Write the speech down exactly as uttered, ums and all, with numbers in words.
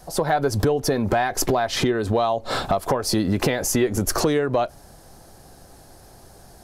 Also have this built-in backsplash here as well. Of course, you, you can't see it because it's clear, but